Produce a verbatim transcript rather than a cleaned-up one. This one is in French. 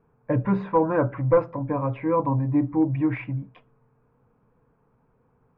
Elle peut se former à plus basse température dans des dépôts biochimiques.